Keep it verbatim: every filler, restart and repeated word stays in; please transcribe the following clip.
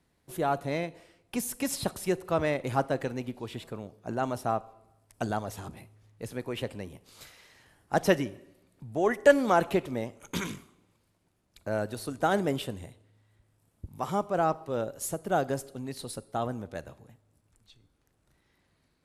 खसूसियात हैं, किस किस शख्सियत का मैं इहाता करने की कोशिश करूं? अल्लामा साहब अल्लामा साहब हैं, इसमें कोई शक नहीं है। अच्छा जी, बोल्टन मार्केट में जो सुल्तान मेंशन है वहाँ पर आप सत्रह अगस्त उन्नीस सौ सत्तावन में पैदा हुए।